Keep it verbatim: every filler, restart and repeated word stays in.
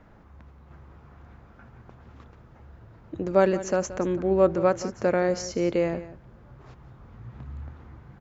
два лица стамбула двадцать вторая серия